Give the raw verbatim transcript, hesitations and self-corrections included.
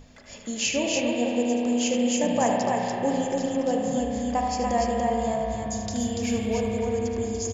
Еще у меня в гостях еще собаки, улитки, муравьи, так сюда летали, дикие животные вроде бы есть.